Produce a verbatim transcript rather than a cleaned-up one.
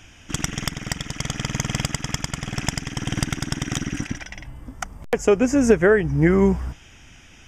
So this is a very new